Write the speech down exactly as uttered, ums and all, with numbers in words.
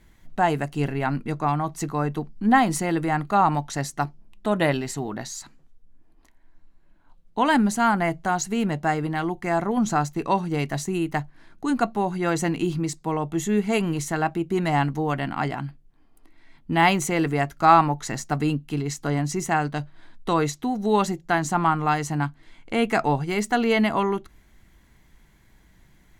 päiväkirjan, joka on otsikoitu "Näin selviän kaamoksesta todellisuudessa". Olemme saaneet taas viime päivinä lukea runsaasti ohjeita siitä, kuinka pohjoisen ihmispolo pysyy hengissä läpi pimeän vuoden ajan. Näin selviät kaamoksesta -vinkkilistojen sisältö toistuu vuosittain samanlaisena, eikä ohjeista liene ollut